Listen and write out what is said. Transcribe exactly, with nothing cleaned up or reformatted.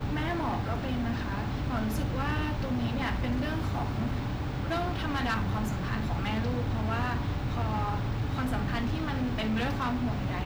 แม่หมอก็เป็นนะคะหมอรู้สึกว่าตรงนี้เนี่ยเป็นเรื่องของเรื่องธรรมดาของความสัมพันธ์ของแม่ลูกเพราะว่าพอความสัมพันธ์ที่มันเต็มไปด้วยความห่วงใย